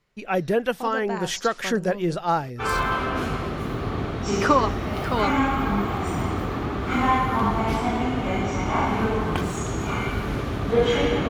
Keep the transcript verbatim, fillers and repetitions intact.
Identifying the, the structure the that is eyes. Cool, cool.